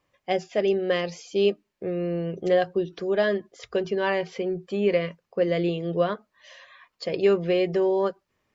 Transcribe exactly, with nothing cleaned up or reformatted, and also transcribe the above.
essere immersi mh, nella cultura, s- continuare a sentire quella lingua. Cioè, io vedo